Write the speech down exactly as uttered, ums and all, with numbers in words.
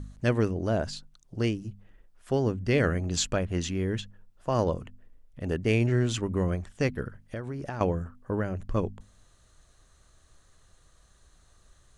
Nevertheless, Lee, full of daring despite his years, followed, and the dangers were growing thicker every hour around Pope.